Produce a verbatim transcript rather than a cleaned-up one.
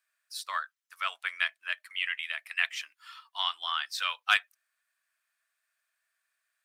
start developing that, that community, that connection online. So I